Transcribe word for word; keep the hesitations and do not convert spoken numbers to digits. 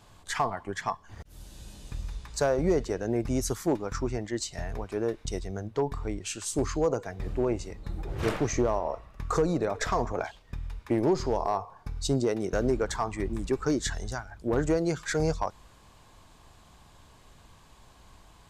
唱耳对唱。在月姐的那第一次副歌出现之前，我觉得姐姐们都可以是诉说的感觉多一些，也不需要刻意的要唱出来。比如说啊，欣姐你的那个唱句，你就可以沉下来。我是觉得你声音好。